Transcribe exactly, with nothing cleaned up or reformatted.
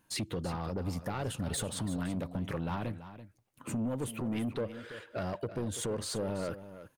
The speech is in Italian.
sito da, da visitare, su una risorsa online da controllare, su un nuovo strumento uh, open source uh,